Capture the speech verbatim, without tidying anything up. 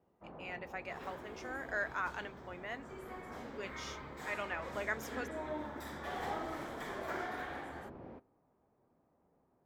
And if I get health insurance or uh, unemployment, which I don't know, like I'm supposed